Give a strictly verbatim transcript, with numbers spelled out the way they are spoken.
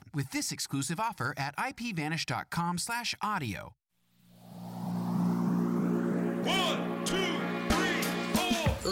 with this exclusive offer at ipvanish.com slash audio. One, two,